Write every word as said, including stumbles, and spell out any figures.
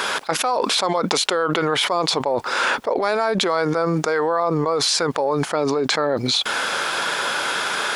I felt somewhat disturbed and responsible, but when I joined them, they were on most simple and friendly terms.